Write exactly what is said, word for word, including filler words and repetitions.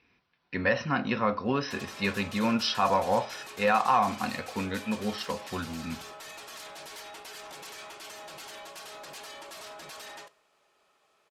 Gemessen an ihrer Größe ist die Region Chabarowsk eher arm an erkundeten Rohstoffvolumen.